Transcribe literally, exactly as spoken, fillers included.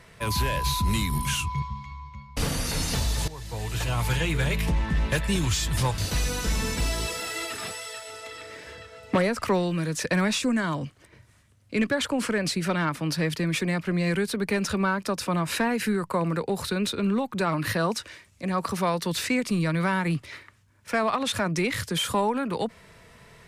R zes Nieuws. Voor Bodegraven Reewijk, het nieuws van... Mariette Krol met het N O S Journaal. In een persconferentie vanavond heeft demissionair premier Rutte bekendgemaakt dat vanaf vijf uur komende ochtend een lockdown geldt, in elk geval tot veertien januari. Vrijwel alles gaat dicht, de scholen, de op...